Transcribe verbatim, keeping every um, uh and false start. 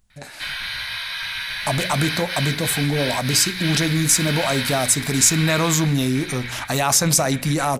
Aby, aby, to, aby to fungovalo, aby si úředníci nebo ajťáci, kteří si nerozumějí, a já jsem z í té a